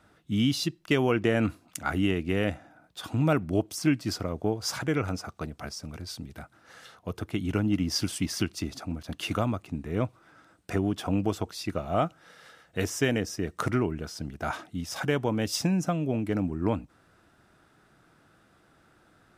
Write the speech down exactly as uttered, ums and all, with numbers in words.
이십 개월 된 아이에게 정말 몹쓸 짓을 하고 살해를 한 사건이 발생을 했습니다. 어떻게 이런 일이 있을 수 있을지 정말 참 기가 막힌데요. 배우 정보석 씨가 에스엔에스에 글을 올렸습니다. 이 살해범의 신상 공개는 물론